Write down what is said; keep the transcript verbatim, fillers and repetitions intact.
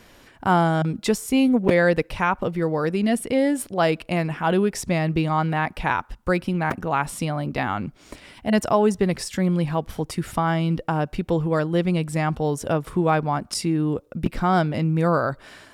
Um, just seeing where the cap of your worthiness is, like, and how to expand beyond that cap, breaking that glass ceiling down. And it's always been extremely helpful to find uh, people who are living examples of who I want to become and mirror.